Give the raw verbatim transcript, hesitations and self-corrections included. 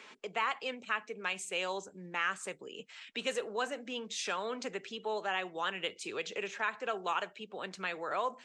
that impacted my sales massively because it wasn't being shown to the people that I wanted it to. It, it attracted a lot of people into my world